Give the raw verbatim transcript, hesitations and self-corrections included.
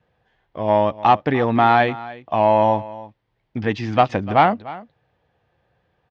apríl, máj dvetisícdvadsaťdva.